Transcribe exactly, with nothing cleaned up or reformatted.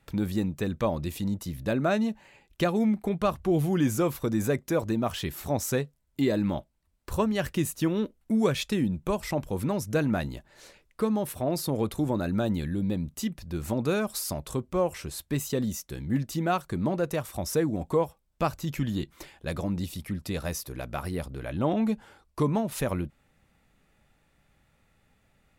ne viennent-elles pas en définitive d'Allemagne? Caroom compare pour vous les offres des acteurs des marchés français et allemands. Première question, où acheter une Porsche en provenance d'Allemagne? Comme en France, on retrouve en Allemagne le même type de vendeurs, centre Porsche, spécialistes multimarques, mandataires français ou encore particuliers. La grande difficulté reste la barrière de la langue. Comment faire le